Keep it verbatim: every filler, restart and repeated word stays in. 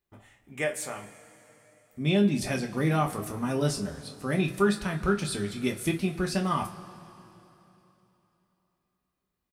Get some. MeUndies has a great offer for my listeners. For any first-time purchasers, you get fifteen percent off.